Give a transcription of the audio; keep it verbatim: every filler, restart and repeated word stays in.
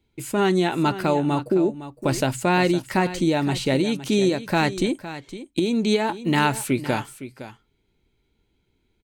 ifanya makao makuu kwa safari kati ya Mashariki ya Kati, India na Afrika.